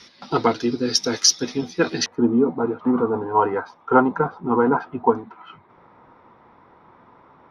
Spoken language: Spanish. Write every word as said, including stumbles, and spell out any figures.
A partir de esta experiencia escribió varios libros de memorias, crónicas, novelas y cuentos.